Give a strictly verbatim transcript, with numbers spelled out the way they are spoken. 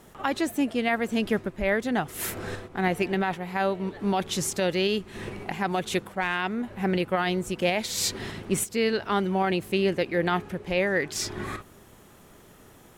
I just think you never think you're prepared enough. And I think no matter how m- much you study, how much you cram, how many grinds you get, you still on the morning feel that you're not prepared.